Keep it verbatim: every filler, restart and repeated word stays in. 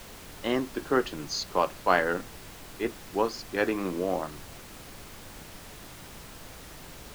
and the curtains caught fire. It was getting warm.